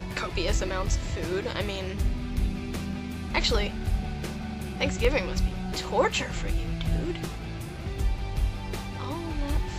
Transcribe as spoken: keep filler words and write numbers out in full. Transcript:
copious amounts of food. I mean, actually, Thanksgiving must be torture for you, dude. All that